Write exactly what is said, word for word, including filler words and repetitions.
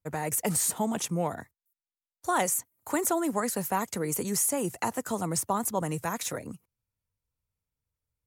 bags, and so much more. Plus, Quince only works with factories that use safe, ethical, and responsible manufacturing.